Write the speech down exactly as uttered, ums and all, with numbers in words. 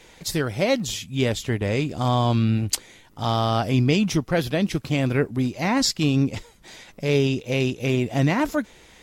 It's their heads yesterday. Um, uh, a major presidential candidate re-asking a, a, a, an African